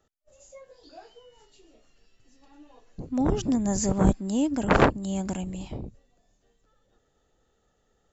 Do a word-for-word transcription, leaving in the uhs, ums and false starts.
можно называть негров неграми